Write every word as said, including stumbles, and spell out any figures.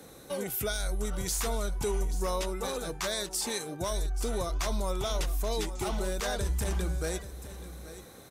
We fly, we be sewing through rollin'. A bad chick walk through, I almost lost folk. I bet I done take the bait.